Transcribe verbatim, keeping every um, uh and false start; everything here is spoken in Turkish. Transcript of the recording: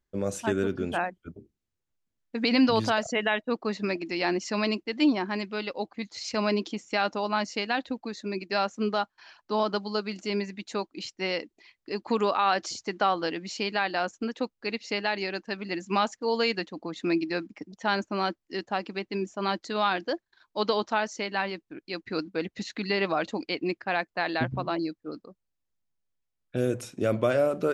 Ay çok maskelere güzel. dönüştürüyordum. Ve benim de o Güzel. tarz şeyler çok hoşuma gidiyor. Yani şamanik dedin ya hani böyle okült şamanik hissiyatı olan şeyler çok hoşuma gidiyor. Aslında doğada bulabileceğimiz birçok işte e, kuru ağaç işte dalları bir şeylerle aslında çok garip şeyler yaratabiliriz. Maske olayı da çok hoşuma gidiyor. Bir, bir tane sanat e, takip ettiğim bir sanatçı vardı. O da o tarz şeyler yap- yapıyordu. Böyle püskülleri var. Çok etnik Hı karakterler hı. falan yapıyordu. Evet, yani bayağı da